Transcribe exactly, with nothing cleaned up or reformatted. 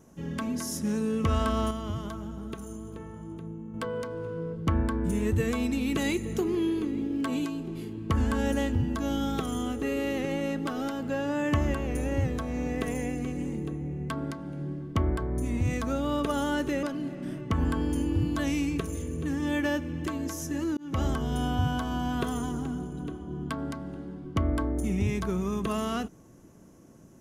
செல்வா எதை நினைத்தும் நீ கலங்காதே மகளே ஏகோவாதேவன் உன்னை நடத்தி செல்வா ஏகோவா